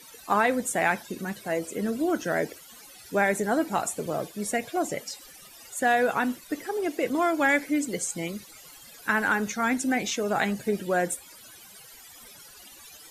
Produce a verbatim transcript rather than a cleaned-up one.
I would say I keep my clothes in a wardrobe, whereas in other parts of the world you say closet. So I'm becoming a bit more aware of who's listening, and I'm trying to make sure that I include words